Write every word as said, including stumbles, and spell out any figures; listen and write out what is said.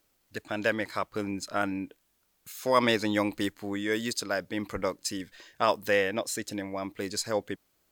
the pandemic happens, and for amazing young people, you're used to like being productive out there, not sitting in one place, just helping.